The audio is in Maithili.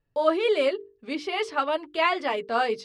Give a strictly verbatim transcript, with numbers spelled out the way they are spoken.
ओहि लेल विशेष हवन कयल जाइत अछि।